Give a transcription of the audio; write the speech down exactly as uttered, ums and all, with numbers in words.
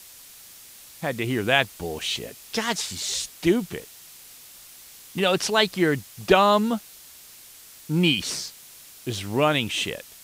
Had to hear that bullshit. God, she's stupid. You know, it's like your dumb niece is running shit.